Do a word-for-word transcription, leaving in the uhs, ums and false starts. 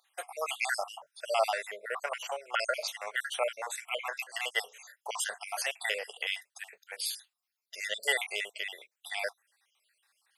comunidad. O sea, yo creo que no son nada, sino que o sea, uno simplemente tiene que concentrarse en que, este, pues, tiene que, que, que, que